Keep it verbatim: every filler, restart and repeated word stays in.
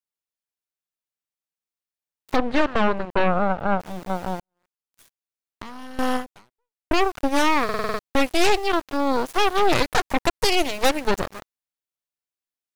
전지현 나오는 거. 아, 아, 아, 아. 그럼 그냥 외계인이어도 서로 일단 바깥쪽에 인간인 거잖아.